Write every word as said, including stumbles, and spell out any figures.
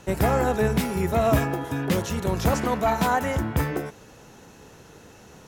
Make her a believer, but you don't trust nobody.